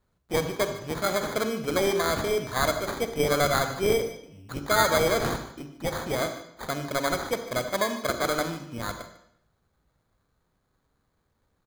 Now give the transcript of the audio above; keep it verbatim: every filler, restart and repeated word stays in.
त्यजितद्विसहस्रं जुलै मासे भारतस्य केरलराज्ये जिका वैरस् इत्यस्य संक्रमणस्य प्रथमं प्रकरणं ज्ञातम्।